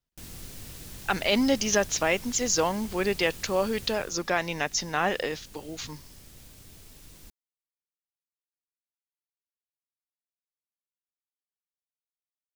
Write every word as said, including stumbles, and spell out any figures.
Am Ende dieser zweiten Saison wurde der Torhüter sogar in die Nationalelf berufen.